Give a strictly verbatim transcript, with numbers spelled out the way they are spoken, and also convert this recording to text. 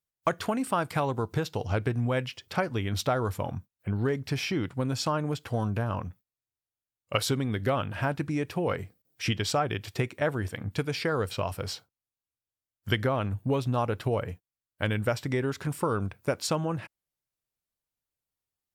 A twenty-five caliber pistol had been wedged tightly in styrofoam and rigged to shoot when the sign was torn down. Assuming the gun had to be a toy, she decided to take everything to the sheriff's office. The gun was not a toy, and investigators confirmed that someone